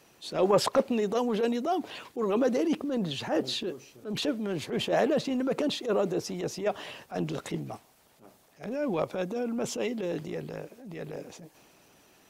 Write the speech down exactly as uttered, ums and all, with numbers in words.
هو سقط النظام وجا نظام، ورغم ذلك ما نجحتش، مشى ما نجحوش. علاش؟ لأن ما كانش إرادة سياسية عند القمة. هذا هو. فهذا المسائل ديال ديال